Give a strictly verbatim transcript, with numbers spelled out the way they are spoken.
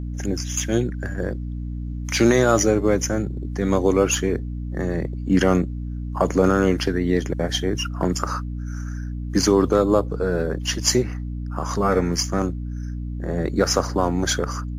տնտեսություն Cüney Azərbaycan demək olar ki İran adlanan ölkədə yerləşir. Ancaq biz orada lap kiçik haqlarımızdan yasaqlanmışıq.